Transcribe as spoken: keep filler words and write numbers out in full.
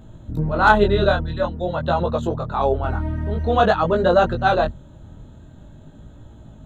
wallahi naira miliyan goma ta maka so ka kawo mana in kuma da abin da zaka ƙara